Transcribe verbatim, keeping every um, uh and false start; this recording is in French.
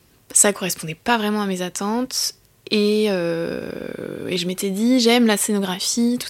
ça correspondait pas vraiment à mes attentes. Et, euh, et je m'étais dit, j'aime la scénographie, tout